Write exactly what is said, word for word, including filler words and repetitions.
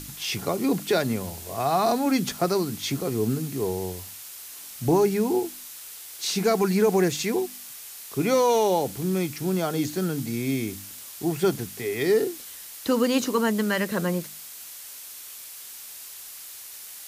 지갑이 없자니요. 아무리 찾아봐도 지갑이 없는겨. 뭐유? 지갑을 잃어버렸시오? 그려, 분명히 주머니 안에 있었는데 없었댔대. 두 분이 주고받는 말을 가만히